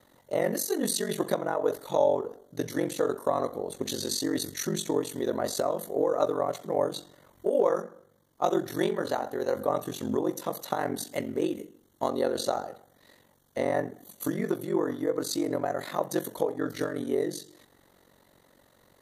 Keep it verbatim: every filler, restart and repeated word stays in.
And this is a new series we're coming out with called The Dreamstarter Chronicles, which is a series of true stories from either myself or other entrepreneurs or other dreamers out there that have gone through some really tough times and made it on the other side. And for you, the viewer, you're able to see it no matter how difficult your journey is,